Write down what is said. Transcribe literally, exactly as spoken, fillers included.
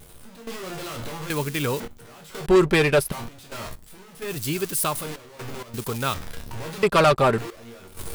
పంతొమ్మిది వందల తొంభై ఒకటిలో రాజ్ కపూర్ పేరిట స్థాపించిన ఫిల్మ్ఫేర్ జీవిత సాఫల్య అవార్డును అందుకున్న మొదటి కళాకారుడు.